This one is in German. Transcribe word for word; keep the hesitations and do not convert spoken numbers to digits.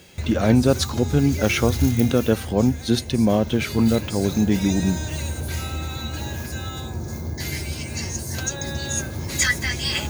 Die Einsatzgruppen erschossen hinter der Front systematisch Hunderttausende Juden.